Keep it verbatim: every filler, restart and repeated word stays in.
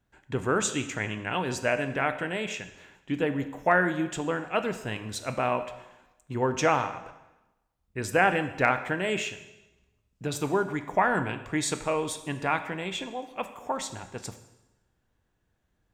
Diversity training now, is that indoctrination? Do they require you to learn other things about your job? Is that indoctrination? Does the word requirement presuppose indoctrination? Well, of course not. That's a